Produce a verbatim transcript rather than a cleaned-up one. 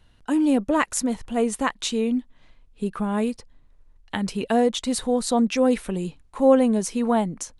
"Only a blacksmith plays that tune," he cried, and he urged his horse on joyfully, calling as he went,